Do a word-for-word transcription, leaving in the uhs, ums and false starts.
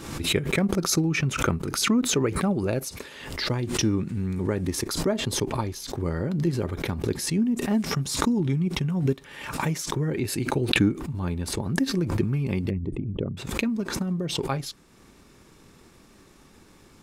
here complex solutions, complex roots. So right now let's try to um, write this expression. So I square, these are a complex unit, and from school you need to know that I square is equal to minus one. This is like the main identity in terms of complex numbers. So I